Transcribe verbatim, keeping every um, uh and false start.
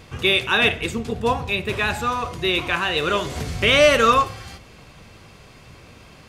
Que, a ver, es un cupón, en este caso, de caja de bronce. Pero